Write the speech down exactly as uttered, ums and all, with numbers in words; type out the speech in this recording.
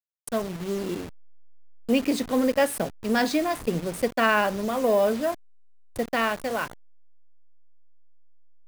de links de comunicação. Imagina assim, você está numa loja, você está, sei lá,